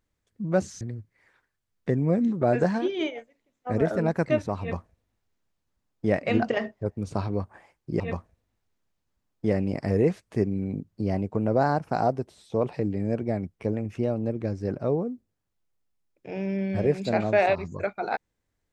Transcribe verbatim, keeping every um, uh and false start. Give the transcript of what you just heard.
بس يعني المهم بس دي بعدها دي صعبة عرفت انها قوي كانت كمل كمل. مصاحبة. يعني لا، امتى؟ كانت مصاحبة. يا- يعني عرفت ان يعني كنا بقى عارفة قعدة الصلح اللي نرجع نتكلم فيها ونرجع زي الأول. مم، عرفت مش انها عارفة قوي مصاحبة. الصراحة.